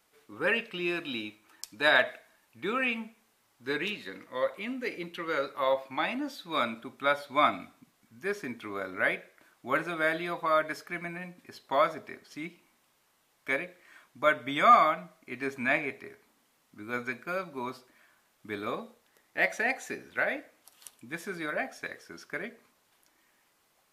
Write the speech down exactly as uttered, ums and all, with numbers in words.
very clearly that during the region or in the interval of minus one to plus one, this interval, right? What is the value of our discriminant? Is positive, see? Correct? But beyond, it is negative because the curve goes below x-axis, right? This is your x-axis, correct?